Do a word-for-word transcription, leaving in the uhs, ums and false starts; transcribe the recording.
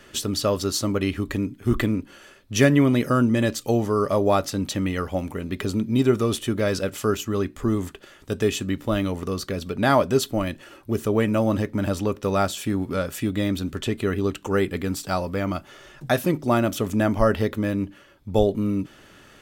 themselves as somebody who can who can genuinely earn minutes over a Watson, Timme, or Holmgren, because neither of those two guys at first really proved that they should be playing over those guys. But now at this point, with the way Nolan Hickman has looked the last few uh, few games in particular, he looked great against Alabama. I think lineups of Nembhard, Hickman, Bolton,